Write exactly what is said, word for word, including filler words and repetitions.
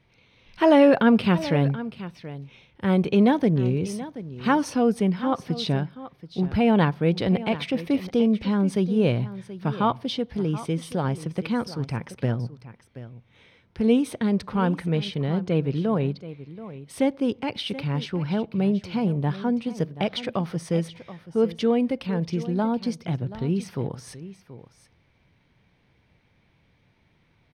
Hello, I'm Catherine. Hello, I'm Catherine. And in other news, in other news households in Hertfordshire, in Hertfordshire will pay on average an extra fifteen pounds a year for Hertfordshire Police's slice of the council tax bill. Police and Crime Commissioner David Lloyd said the extra cash will help maintain the hundreds of extra officers who have joined the county's largest ever police force.